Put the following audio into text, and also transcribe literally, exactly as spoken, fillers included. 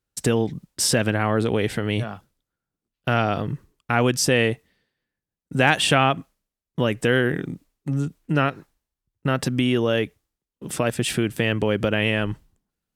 still seven hours away from me. Yeah. Um, I would say that shop, like they're not, not to be like Fly Fish Food fanboy, but I am.